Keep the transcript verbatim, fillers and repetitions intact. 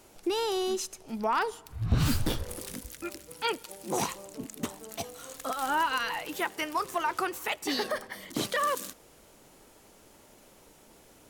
Nicht. Was? Ich hab den Mund voller Konfetti. Stopp!